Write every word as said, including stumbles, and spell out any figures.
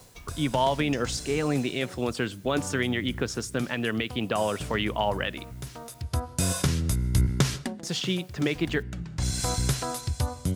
evolving or scaling the influencers once they're in your ecosystem and they're making dollars for you already. It's a sheet to make it your